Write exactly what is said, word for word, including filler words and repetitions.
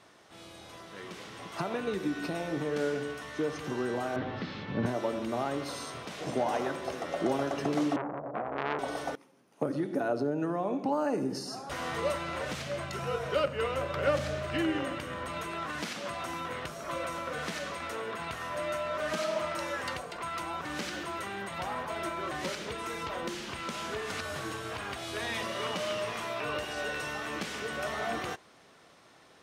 How many of you came here just to relax and have a nice, quiet one or two? Well, you guys are in the wrong place. W F G.